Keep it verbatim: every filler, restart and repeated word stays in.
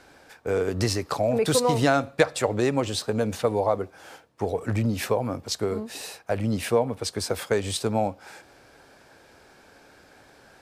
euh, des écrans, Mais tout comment... ce qui vient perturber. Moi, je serais même favorable pour l'uniforme, parce que, mmh. à l'uniforme, parce que ça ferait justement...